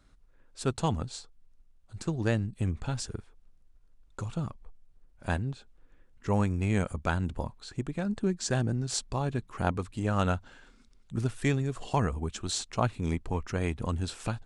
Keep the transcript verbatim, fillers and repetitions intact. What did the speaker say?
Sir Thomas, until then impassive, got up, and, drawing near a bandbox, he began to examine the spider crab of Guyana with a feeling of horror which was strikingly portrayed on his fat